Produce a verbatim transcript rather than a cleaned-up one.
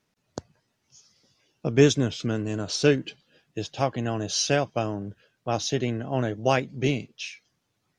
A businessman in a suit is talking on his cellphone while sitting on a white bench.